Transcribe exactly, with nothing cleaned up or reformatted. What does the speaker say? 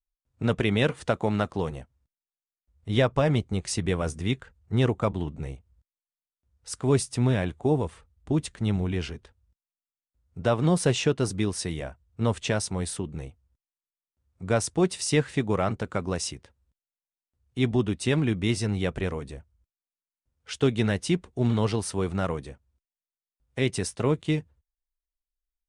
Например, в таком наклоне. Я памятник себе воздвиг, не рукоблудный. Сквозь тьмы альковов путь к нему лежит. Давно со счета сбился я, но в час мой судный Господь всех фигуранток огласит. И буду тем любезен я природе, что генотип умножил свой в народе. Эти строки